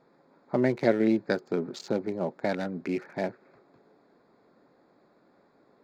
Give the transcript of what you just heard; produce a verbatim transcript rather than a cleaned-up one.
How many calories does a serving of Kai Lan Beef have?